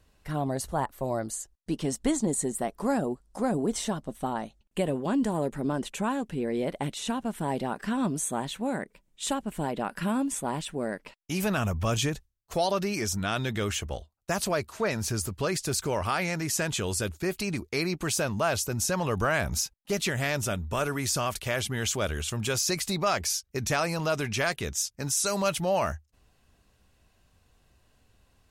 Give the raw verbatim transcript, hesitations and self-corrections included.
commerce platforms. Because businesses that grow, grow with Shopify. Get a one dollar per month trial period at shopify.com slash work. Shopify.com slash work. Even on a budget, quality is non-negotiable. That's why Quince is the place to score high-end essentials at fifty to eighty percent less than similar brands. Get your hands on buttery soft cashmere sweaters from just sixty bucks, Italian leather jackets, and so much more.